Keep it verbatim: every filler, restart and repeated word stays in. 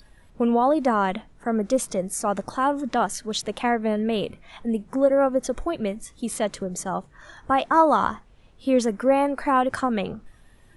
When Wally Dodd, from a distance, saw the cloud of dust which the caravan made, and the glitter of its appointments, he said to himself, "By Allah! Here's a grand crowd coming."